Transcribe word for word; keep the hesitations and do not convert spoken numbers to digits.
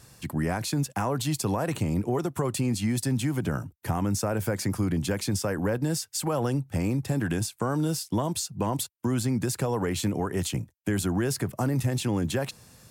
Reactions, allergies to lidocaine, or the proteins used in Juvederm. Common side effects include injection site redness, swelling, pain, tenderness, firmness, lumps, bumps, bruising, discoloration, or itching. There's a risk of unintentional injection.